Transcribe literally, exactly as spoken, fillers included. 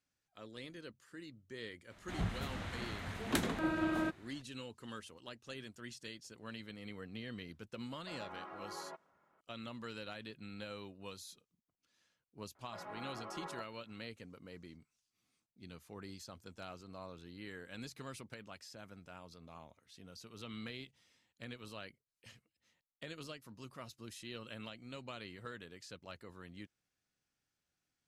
I landed a pretty big, a pretty well-paid regional commercial. It like played in three states that weren't even anywhere near me, but the money of it was a number that I didn't know was was possible. You know, as a teacher, I wasn't making, but maybe, you know, forty something thousand dollars a year, and this commercial paid like seven thousand dollars. You know, so it was amazing, and it was like, and it was like for Blue Cross Blue Shield, and like nobody heard it except like over in Utah.